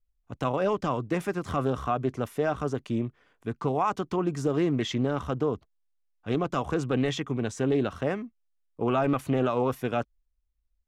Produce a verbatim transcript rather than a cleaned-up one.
אתה רואה אותה עודפת את חברך בטלפיה החזקים, וקורעת אותו לגזרים בשיניה החדות. האם אתה אוחז בנשק ומנסה להילחם? או אולי מפנה לעורף ורץ?